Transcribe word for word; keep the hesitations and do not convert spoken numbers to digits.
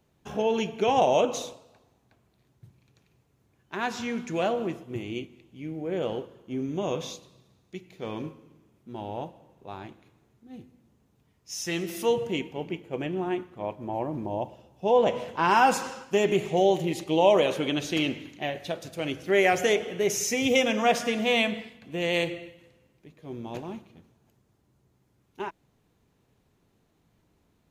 Holy God, as you dwell with me, you will, you must become more like me. Sinful people becoming like God more and more holy. As they behold his glory, as we're going to see in uh, chapter twenty-three, as they, they see him and rest in him, they become more like him.